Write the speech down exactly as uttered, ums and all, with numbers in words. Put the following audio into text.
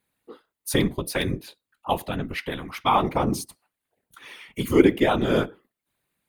zehn Prozent auf deine Bestellung sparen kannst. Ich würde gerne